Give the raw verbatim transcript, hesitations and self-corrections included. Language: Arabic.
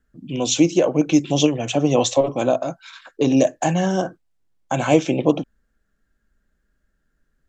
نظرتي او وجهه نظري، مش عارف هي واصله لك ولا لا، اللي انا انا عارف ان برضه